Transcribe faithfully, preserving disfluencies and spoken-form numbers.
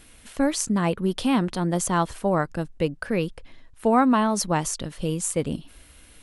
First night we camped on the South Fork of Big Creek, four miles west of Hays City.